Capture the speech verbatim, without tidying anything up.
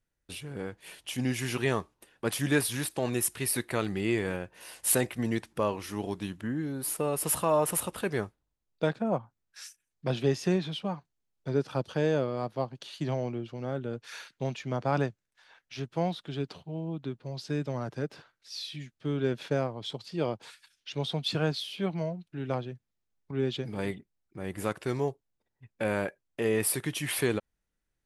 Je- Tu ne juges rien. Bah, tu laisses juste ton esprit se calmer, euh, cinq minutes par jour au début, ça, ça sera, ça sera très bien. D'accord. Bah, je vais essayer ce soir. Peut-être après euh, avoir écrit dans le journal euh, dont tu m'as parlé. Je pense que j'ai trop de pensées dans la tête. Si je peux les faire sortir, je m'en sentirais sûrement plus léger. Plus léger. Bah, e- bah, exactement. Euh, et ce que tu fais là,